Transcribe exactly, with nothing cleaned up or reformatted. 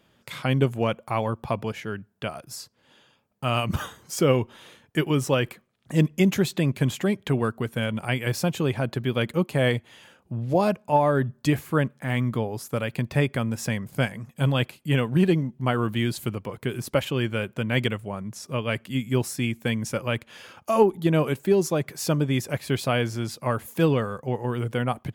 kind of what our publisher does. Um, so it was like an interesting constraint to work within. I essentially had to be like, okay, what are different angles that I can take on the same thing? And like, you know, reading my reviews for the book, especially the the negative ones, uh, like you, you'll see things that like, oh, you know, it feels like some of these exercises are filler or, or they're not